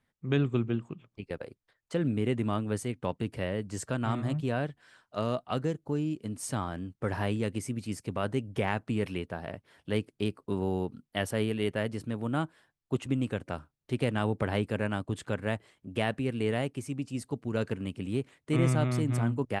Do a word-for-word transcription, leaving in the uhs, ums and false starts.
बिल्कुल बिल्कुल। ठीक है भाई। चल, मेरे दिमाग में वैसे एक टॉपिक है जिसका नाम है हम्म। कि यार, अ, अगर कोई इंसान पढ़ाई या किसी भी चीज़ के बाद एक गैप ईयर लेता है, लाइक एक वो ऐसा ईयर लेता है जिसमें वो ना कुछ भी नहीं करता, ठीक है, ना वो पढ़ाई कर रहा है ना कुछ कर रहा है, गैप ईयर ले रहा है किसी भी चीज़ को पूरा करने के लिए, तेरे हम्म। हिसाब से हम्म। इंसान हम्म। को